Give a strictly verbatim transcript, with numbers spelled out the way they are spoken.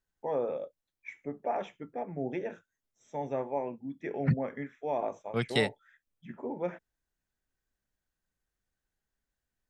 Euh, je peux pas, je peux pas mourir sans avoir goûté au moins une fois à ça, tu Ok. vois. Du coup, ouais,